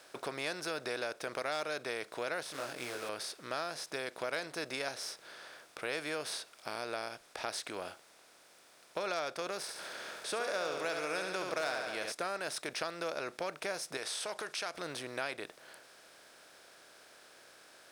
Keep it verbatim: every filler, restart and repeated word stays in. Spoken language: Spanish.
Al comienzo de la temporada de Cuaresma y los más de cuarenta días previos a la Pascua. Hola a todos, soy el Reverendo Brad y están escuchando el podcast de Soccer Chaplains United.